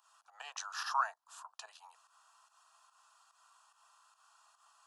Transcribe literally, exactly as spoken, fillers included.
The Major shrank from taking it.